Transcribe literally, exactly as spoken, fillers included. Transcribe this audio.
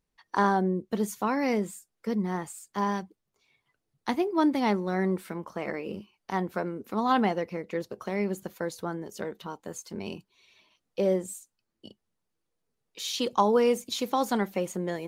Um, but as far as goodness, uh, I think one thing I learned from Clary and from, from a lot of my other characters, but Clary was the first one that sort of taught this to me, is she always, she falls on her face a million